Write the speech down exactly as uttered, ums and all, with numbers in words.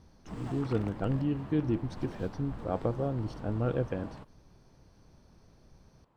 Trudeau seine langjährige Lebensgefährtin Barbara nicht einmal erwähnt.